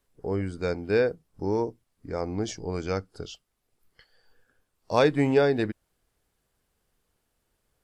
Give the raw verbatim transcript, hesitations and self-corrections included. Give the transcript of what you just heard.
O yüzden de bu yanlış olacaktır. Ay dünya ile